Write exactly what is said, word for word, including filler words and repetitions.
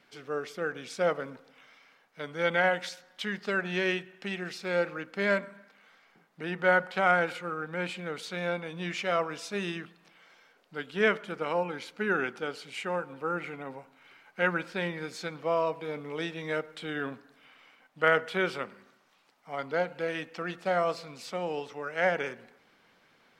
verse thirty-seven. And then Acts two thirty-eight, Peter said, repent, be baptized for remission of sin, and you shall receive the gift of the Holy Spirit. That's a shortened version of everything that's involved in leading up to baptism. On that day, three thousand souls were added